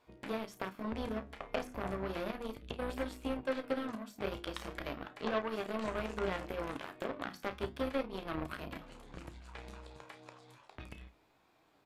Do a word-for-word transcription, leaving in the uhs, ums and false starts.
ya está fundido, es cuando voy a añadir los doscientos gramos de queso crema. Lo voy a remover durante un rato hasta que quede bien homogéneo.